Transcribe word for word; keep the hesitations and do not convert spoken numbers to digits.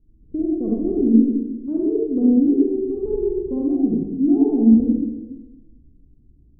તે કપૂરની અને બંને સુપરહિટ કોમેડી નો એન્ટ્રી